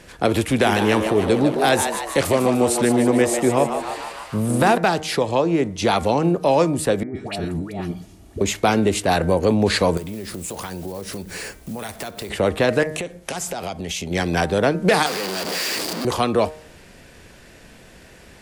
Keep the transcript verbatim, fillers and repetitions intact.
البته تو دهنی هم خورده بود از اخوان المسلمین و مصری ها و بچه های جوان. آقای موسوی پشتبندش در واقع مشاورینشون سخنگوهاشون مرتب تکرار کردن که قصد عقب نشینی هم ندارن، به هر قیمت میخوان راه